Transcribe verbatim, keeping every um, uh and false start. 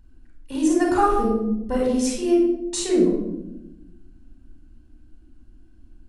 He's in the coffin, but he's here too.